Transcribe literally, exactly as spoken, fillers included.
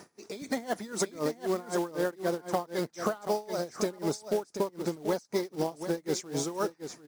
eight and a half years ago that you and I were there together talking travel, uh, standing in the sports book within the Westgate Las Vegas Resort.